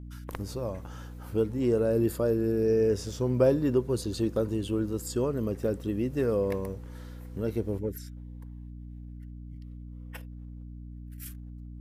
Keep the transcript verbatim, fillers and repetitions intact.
Non so, per dire, li fai, se sono belli dopo se ricevi tante visualizzazioni, metti altri video, non è che per forza.